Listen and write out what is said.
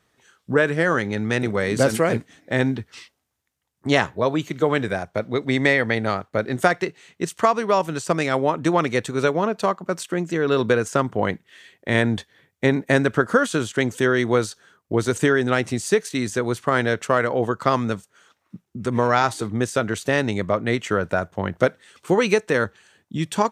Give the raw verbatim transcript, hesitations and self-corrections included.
red herring in many ways. That's and, right. And, and yeah, well, we could go into that, but we, we may or may not. But in fact, it, it's probably relevant to something I want do want to get to, because I want to talk about string theory a little bit at some point. And and and the precursor of string theory was was a theory in the nineteen sixties that was trying to try to overcome the the morass of misunderstanding about nature at that point. But before we get there, you talk